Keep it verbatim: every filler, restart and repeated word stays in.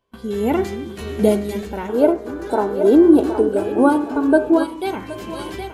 Akhir, dan yang terakhir, trombin yaitu gangguan pembekuan darah.